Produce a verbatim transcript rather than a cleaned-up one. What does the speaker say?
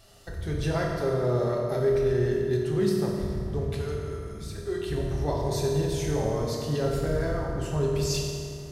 Contact direct euh, avec les, les touristes, donc euh, c'est eux qui vont pouvoir renseigner sur euh, ce qu'il y a à faire, où sont les piscines.